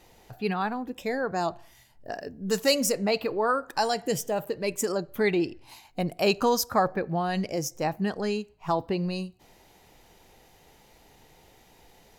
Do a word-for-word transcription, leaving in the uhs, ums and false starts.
You know, I don't care about uh, the things that make it work. I like the stuff that makes it look pretty. And Akel's Carpet One is definitely helping me.